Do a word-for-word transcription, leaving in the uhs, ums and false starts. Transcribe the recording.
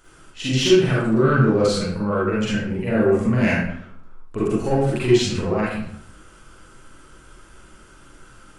She should have learned a lesson from our adventure in the air with man, but the qualifications were lacking.